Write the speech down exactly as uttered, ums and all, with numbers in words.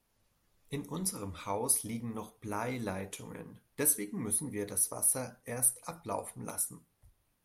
In unserem Haus liegen noch Bleileitungen, deswegen müssen wir das Wasser erst ablaufen lassen.